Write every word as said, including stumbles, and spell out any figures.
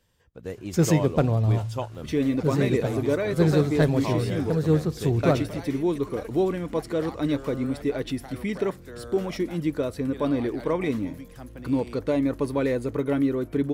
这是一个半完了啊！这是一个半完了，这个就是太默契了，他们就是阻断。Очиститель воздуха вовремя подскажут о необходимости очистки фильтров с помощью индикации на панели управления. Кнопка «Таймер» позволяет запрограммировать прибор.